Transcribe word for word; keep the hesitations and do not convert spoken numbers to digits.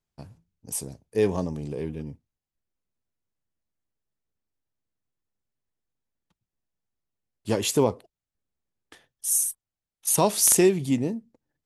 Ha, mesela ev hanımıyla evleniyor. Ya işte bak, s- saf sevginin